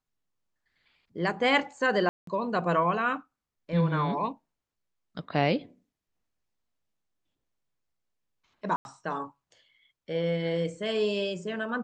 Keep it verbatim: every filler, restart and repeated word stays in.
La terza della seconda parola è una Mhm. O Ok. e basta. Eh, sei, sei un amante